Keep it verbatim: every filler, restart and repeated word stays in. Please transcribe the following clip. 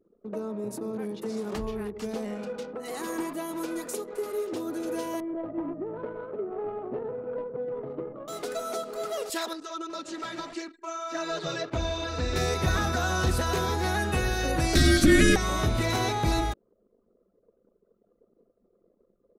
밤에 손을 쥐어볼게. 내 안에 담은 약속들이 모두 다 잡은 손은 놓지 말고 keep on 잡아줘 내 볼. 내가 더 이상은 늘